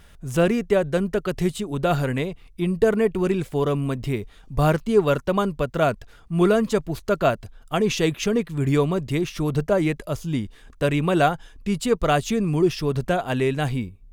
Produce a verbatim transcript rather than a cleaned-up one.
जरी त्या दंतकथेची उदाहरणे इंटरनेटवरील फोरममध्ये, भारतीय वर्तमानपत्रात, मुलांच्या पुस्तकात आणि शैक्षणिक व्हिडिओमध्ये शोधता येत असली तरी मला तिचे प्राचीन मूळ शोधता आले नाही.